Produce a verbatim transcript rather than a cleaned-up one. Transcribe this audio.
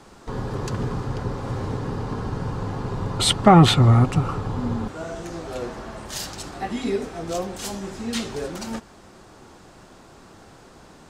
Spaanse water. Hier en dan kwam het hier naar binnen.